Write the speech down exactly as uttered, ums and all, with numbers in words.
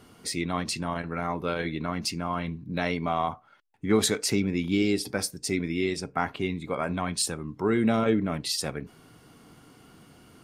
So your ninety-nine Ronaldo, your ninety-nine Neymar. You've also got team of the years. The best of the team of the years are back in. You've got that ninety-seven Bruno, ninety-seven